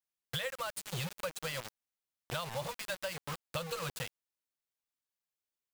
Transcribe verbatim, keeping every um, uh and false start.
Blade మార్చి ఎందుకు మర్చిపోయావు? నా మొహం మీదంతా ఇప్పుడు దద్దులు వచ్చాయి.